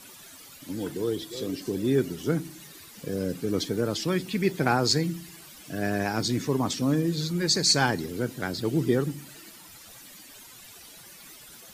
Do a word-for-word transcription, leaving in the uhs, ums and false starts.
um ou dois que são escolhidos, né, é, pelas federações, que me trazem é, as informações necessárias, né, trazem ao governo